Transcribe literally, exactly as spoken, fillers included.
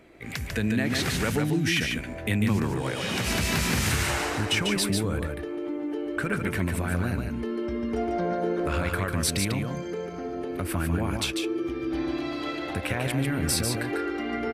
The next revolution in motor oil. The choice wood could have become a violin. The high carbon steel, a fine watch. The cashmere and silk,